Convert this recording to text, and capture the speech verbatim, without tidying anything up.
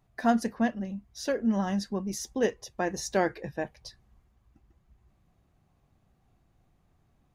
Consequently, certain lines will be split by the Stark effect.